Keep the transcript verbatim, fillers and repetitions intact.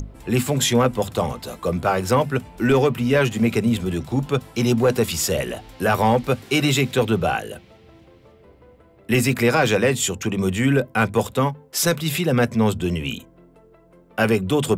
les fonctions importantes, comme par exemple le repliage du mécanisme de coupe et les boîtes à ficelles, la rampe et l'éjecteur de balles. Les éclairages à L E D sur tous les modules importants simplifient la maintenance de nuit. Avec d'autres